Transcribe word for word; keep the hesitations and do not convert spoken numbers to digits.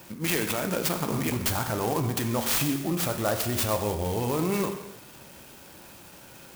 Michael Klein, da ist er. Hallo. Guten Tag, hallo. Und mit dem noch viel unvergleichlicheren